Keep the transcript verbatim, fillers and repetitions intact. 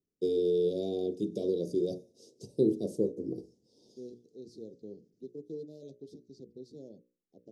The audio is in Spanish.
eh, ha quitado la ciudad de alguna forma. Sí, es cierto. Yo creo que una de las cosas que se aprecia,